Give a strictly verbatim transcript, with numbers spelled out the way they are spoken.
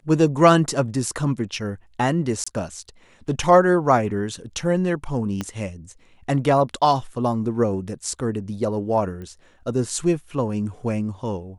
With a grunt of discomfiture and disgust, the Tartar riders turned their ponies' heads and galloped off along the road that skirted the yellow waters of the swift-flowing Huang Ho.